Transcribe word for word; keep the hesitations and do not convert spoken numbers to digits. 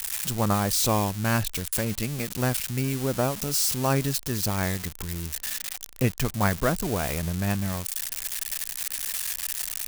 When I saw Master fainting, it left me without the slightest desire to breathe. It took my breath away in a manner of